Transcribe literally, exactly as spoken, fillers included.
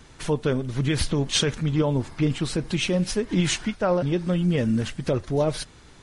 kwotę dwudziestu trzech milionów pięciuset tysięcy i szpital jednoimienny, szpital puławski.